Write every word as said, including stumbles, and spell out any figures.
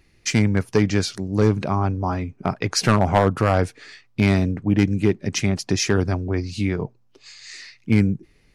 shame if they just lived on my uh, external hard drive and we didn't get a chance to share them with you. And